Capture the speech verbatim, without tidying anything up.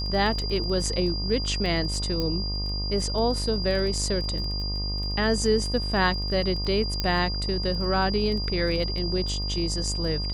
That it was a rich man's tomb is also very certain, as is the fact that it dates back to the Herodian period in which Jesus lived.